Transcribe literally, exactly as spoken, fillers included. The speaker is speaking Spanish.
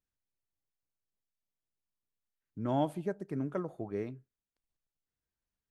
No, fíjate que nunca lo jugué.